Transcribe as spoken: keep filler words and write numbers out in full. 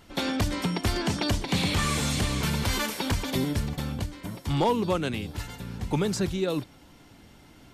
Molt bona nit. Comença aquí el